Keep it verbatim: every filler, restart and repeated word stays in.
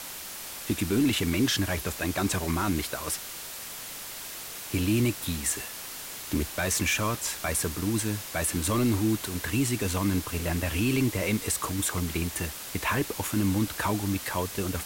Für gewöhnliche Menschen reicht oft ein ganzer Roman nicht aus. Helene Giese, die mit weißen Shorts, weißer Bluse, weißem Sonnenhut und riesiger Sonnenbrille an der Reling der M S Kungsholm lehnte, mit halboffenem Mund Kaugummi kaute und auf